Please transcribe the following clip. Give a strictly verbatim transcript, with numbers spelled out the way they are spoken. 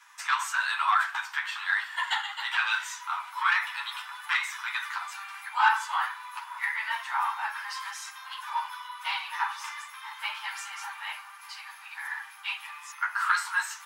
Skill set in art is Pictionary because I'm quick and you can basically get the concept. Last one. You're going to draw a Christmas eagle and you have to make him say something to your agents. A Christmas